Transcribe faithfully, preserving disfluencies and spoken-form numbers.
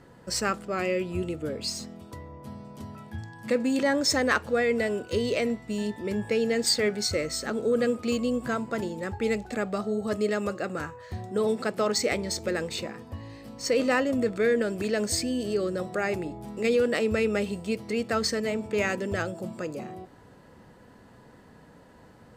Sapphire Universe. Kabilang sa na-acquire ng A and P Maintenance Services ang unang cleaning company na pinagtrabahuhan nilang mag-ama noong fourteen anyos pa lang siya. Sa ilalim ni Vernon bilang C E O ng Primic, ngayon ay may mahigit three thousand na empleyado na ang kumpanya.